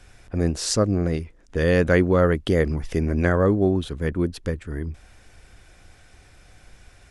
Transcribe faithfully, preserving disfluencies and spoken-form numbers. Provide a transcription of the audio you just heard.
and then suddenly there they were again within the narrow walls of Edward's bedroom.